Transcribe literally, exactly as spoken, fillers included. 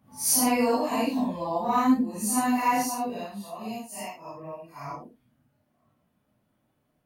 細佬喺銅鑼灣滿山街收養咗一隻流浪狗